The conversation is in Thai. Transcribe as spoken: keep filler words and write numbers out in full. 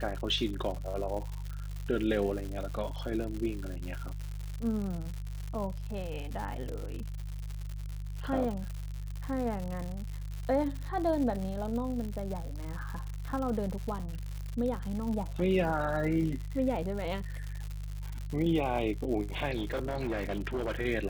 กายเขาชินก่อนแล้วเราเดินเร็วอะไรเงี้ยแล้วก็ค่อยเริ่มวิ่งอะไรเงี้ยครับอืมโอเคได้เลยถ้าอย่างถ้าอย่างนั้นเอ๊ะถ้าเดินแบบนี้แล้วน่องมันจะใหญ่ไหมอะคะถ้าเราเดินทุกวันไม่อยากให้น่องใหญ่ไม่ใหญ่ไม่ใหญ่ใช่ไหมอะไม่ใหญ่ก็อุ่นให้ก็น่องใหญ่กันทั่วประเทศ